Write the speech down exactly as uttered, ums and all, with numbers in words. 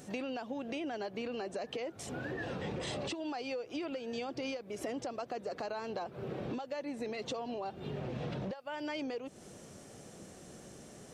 deal na hoodie na na deal na jacket. Chuma hiyo hiyo line yote hii ya Bicenta mpaka Jacaranda. Magari zimechomwa. Davana imeru